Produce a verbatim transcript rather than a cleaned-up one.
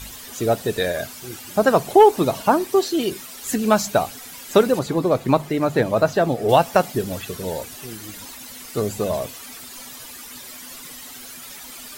違ってて、例えばコープが半年過ぎました。それでも仕事が決まっていません。私はもう終わったって思う人と、そうそう。